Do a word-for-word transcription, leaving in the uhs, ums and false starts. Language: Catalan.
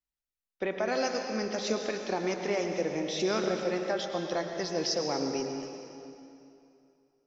Prepara la documentació per trametre a intervenció referent als contractes del seu àmbit.